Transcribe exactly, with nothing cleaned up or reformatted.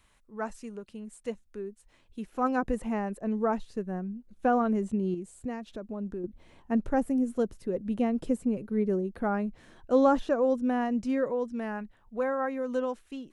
rusty-looking, stiff boots. He flung up his hands and rushed to them, fell on his knees, snatched up one boot, and pressing his lips to it, began kissing it greedily, crying, "Elisha, old man, dear old man, where are your little feet?"